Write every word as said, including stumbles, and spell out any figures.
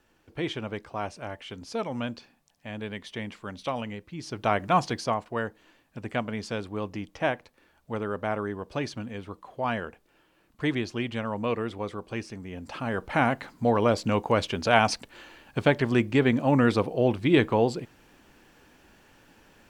Participation of a class action settlement, and in exchange for installing a piece of diagnostic software that the company says will detect whether a battery replacement is required. Previously, General Motors was replacing the entire pack, more or less no questions asked, effectively giving owners of old vehicles